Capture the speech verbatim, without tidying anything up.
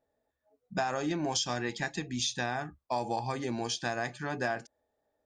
برای مشارکت بیشتر، آواهای مشترک را در